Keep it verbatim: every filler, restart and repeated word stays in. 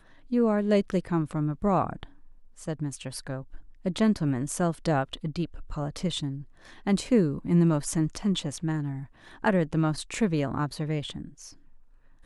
"You are lately come from abroad," said Mister Scrope, a gentleman self-dubbed a deep politician, and who, in the most sententious manner, uttered the most trivial observations.